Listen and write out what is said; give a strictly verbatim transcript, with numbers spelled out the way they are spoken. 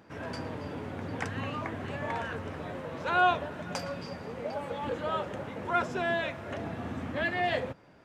Out! Keep pressing! Ready!